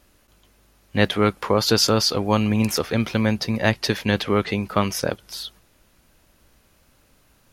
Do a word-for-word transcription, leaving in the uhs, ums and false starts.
Network processors are one means of implementing active networking concepts.